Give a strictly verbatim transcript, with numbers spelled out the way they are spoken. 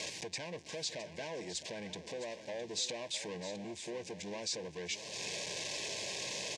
The town of Prescott Valley is planning to pull out all the stops for an all-new fourth of July celebration.